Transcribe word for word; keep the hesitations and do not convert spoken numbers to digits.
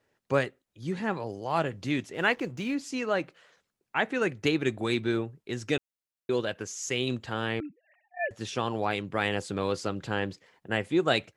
but you have a lot of dudes. And I can, do you see like, I feel like David Ugwoegbu is going to build at the same time as Deshaun White and Brian Asamoah sometimes. And I feel like